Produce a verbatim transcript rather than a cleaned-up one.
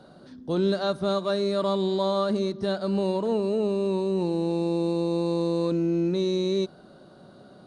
قل أفغير الله تأمروني